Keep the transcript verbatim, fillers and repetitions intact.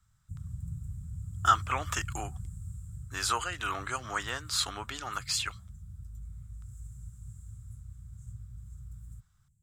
Implanté haut, les oreilles de longueur moyenne sont mobiles en action.